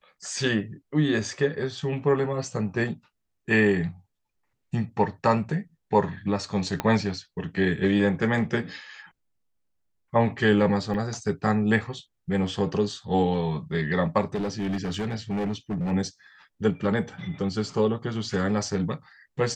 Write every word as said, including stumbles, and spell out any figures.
Sí, uy, es que es un problema bastante eh, importante por las consecuencias, porque evidentemente, aunque el Amazonas esté tan lejos de nosotros o de gran parte de la civilización, es uno de los pulmones del planeta. Entonces, todo lo que suceda en la selva, pues